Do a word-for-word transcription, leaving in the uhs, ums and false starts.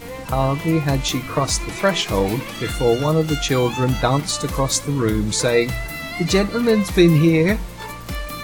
Hardly had she crossed the threshold before one of the children danced across the room saying, "The gentleman's been here."